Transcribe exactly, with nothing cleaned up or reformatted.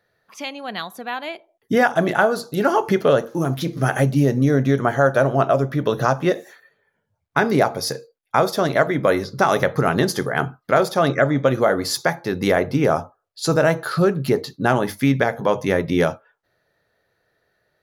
to anyone else about it? Yeah. I mean, I was, you know how people are like, oh, I'm keeping my idea near and dear to my heart. I don't want other people to copy it. I'm the opposite. I was telling everybody, it's not like I put it on Instagram, but I was telling everybody who I respected the idea so that I could get not only feedback about the idea,